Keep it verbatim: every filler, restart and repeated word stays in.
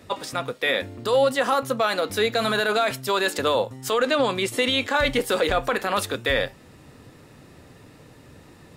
アップしなくて、同時発売の追加のメダルが必要ですけど、それでもミステリー解決はやっぱり楽しくて、